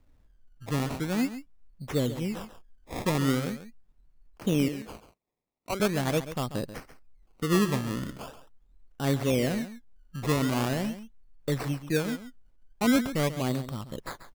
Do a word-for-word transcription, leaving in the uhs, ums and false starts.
gentlemen, judges, senators, kings, melodic prophets, three lines, Isaiah, Jeremiah, Ezekiel, and the twelve minor prophets.